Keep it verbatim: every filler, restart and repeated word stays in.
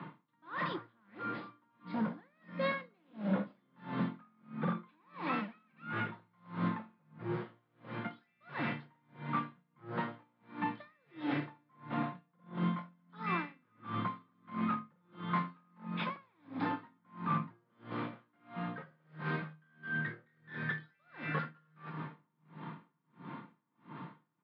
Body parts? John Bennett. Head. Foot. Belly. Arm. Hand.